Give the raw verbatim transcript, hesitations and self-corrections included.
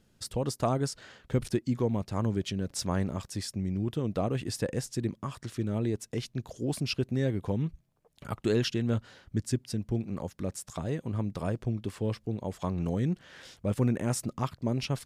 Das Tor des Tages köpfte Igor Matanovic in der zweiundachtzigsten Minute und dadurch ist der S C dem Achtelfinale jetzt echt einen großen Schritt näher gekommen. Aktuell stehen wir mit siebzehn Punkten auf Platz drei und haben drei Punkte Vorsprung auf Rang neun, weil von den ersten acht Mannschaften